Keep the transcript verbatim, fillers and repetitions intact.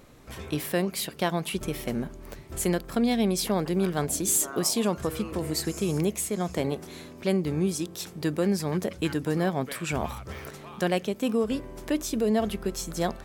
et funk sur quarante-huit F M. C'est notre première émission en deux mille vingt-six, aussi j'en profite pour vous souhaiter une excellente année, pleine de musique, de bonnes ondes et de bonheur en tout genre. Dans la catégorie « Petit bonheur du quotidien »,